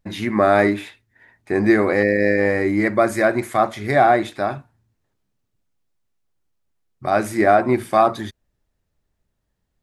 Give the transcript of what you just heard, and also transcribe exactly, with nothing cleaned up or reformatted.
demais, entendeu? É, e é baseado em fatos reais, tá? Baseado em fatos.